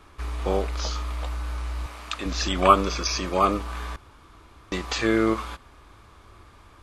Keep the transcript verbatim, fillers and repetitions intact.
volts. In C one, this is C one. C two,